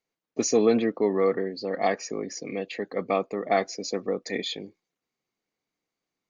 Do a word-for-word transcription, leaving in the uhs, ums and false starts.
The cylindrical rotors are axially symmetric about their axis of rotation.